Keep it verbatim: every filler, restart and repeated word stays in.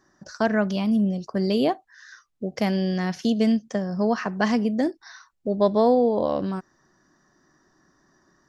اتخرج يعني من الكلية، وكان في بنت هو حبها جدا، وباباه ما